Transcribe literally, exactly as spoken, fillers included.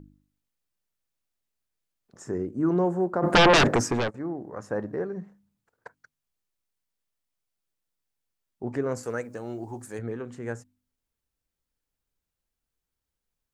Sei. E o novo Capitão América, você já viu a série dele? O que lançou, né? Que tem um Hulk vermelho, eu não cheguei a assistir.